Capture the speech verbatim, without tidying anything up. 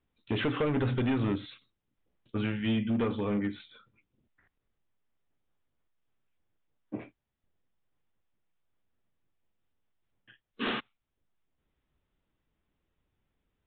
Ja, ich würde fragen, wie das bei dir so ist. Also wie du da so rangehst.